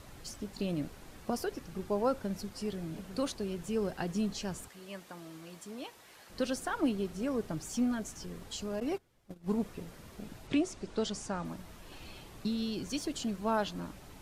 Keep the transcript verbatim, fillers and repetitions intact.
тренинг. По сути, это групповое консультирование. Mm-hmm. То, что я делаю один час с клиентом наедине, то же самое я делаю там с семнадцатью человек в группе. В принципе, то же самое. И здесь очень важно